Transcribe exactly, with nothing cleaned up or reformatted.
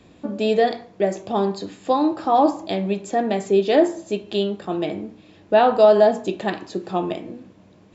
didn't respond to phone calls and written messages seeking comment while Gollust declined to comment